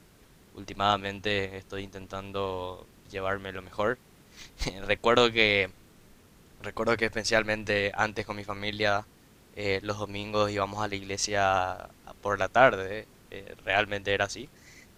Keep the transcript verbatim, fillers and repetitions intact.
Últimamente estoy intentando llevarme lo mejor. Recuerdo que, recuerdo que especialmente antes con mi familia, eh, los domingos íbamos a la iglesia por la tarde, eh, realmente era así.